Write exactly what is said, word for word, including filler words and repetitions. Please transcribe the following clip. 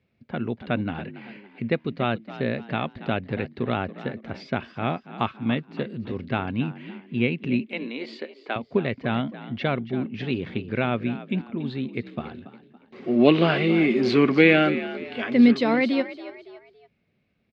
tal-lub tan-nar. Id-deputat kap tad-Diretturat tas-Saħħa Ahmed Durdani jgħid li n-nies ta' kull età ġarbu ġrieħi gravi inklużi it-tfal. The majority of